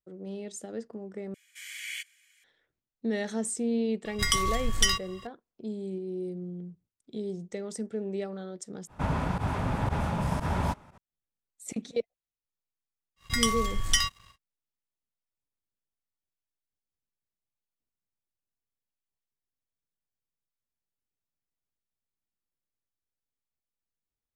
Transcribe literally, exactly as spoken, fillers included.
dormir, ¿sabes? Como que me deja así tranquila y contenta y, y tengo siempre un día, una noche más. Si quieres, dime.